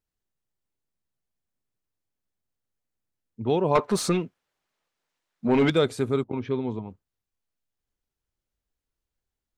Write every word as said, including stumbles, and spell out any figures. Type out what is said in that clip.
Doğru, haklısın. Bunu bir dahaki sefere konuşalım o zaman.